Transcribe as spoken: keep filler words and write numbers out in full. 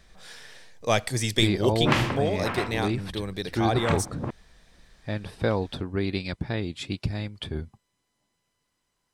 Like, because he's been the walking more, like getting out and doing a bit of cardio. And fell to reading a page he came to.